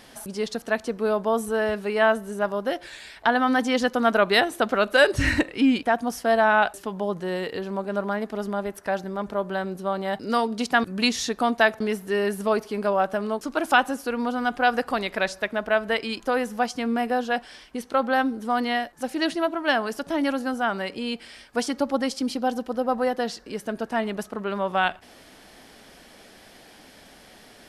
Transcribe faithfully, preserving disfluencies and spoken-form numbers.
gdzie jeszcze w trakcie były obozy, wyjazdy, zawody, ale mam nadzieję, że to nadrobię sto procent i ta atmosfera swobody, że mogę normalnie porozmawiać z każdym, mam problem, dzwonię. No gdzieś tam bliższy kontakt jest z Wojtkiem Gałatem, no super facet, z którym można naprawdę konie kraść tak naprawdę i to jest właśnie mega, że jest problem, dzwonię, za chwilę już nie ma problemu, jest totalnie rozwiązany i właśnie to podejście mi się bardzo podoba, bo ja też jestem totalnie bezproblemowa.